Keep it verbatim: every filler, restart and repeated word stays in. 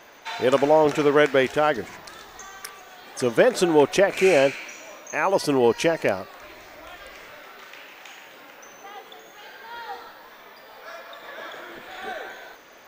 It'll belong to the Red Bay Tigers. So Vinson will check in. Allison will check out.